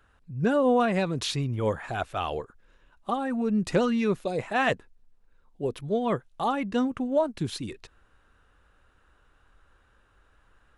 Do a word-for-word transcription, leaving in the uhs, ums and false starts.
No, I haven't seen your half hour. I wouldn't tell you if I had. What's more, I don't want to see it.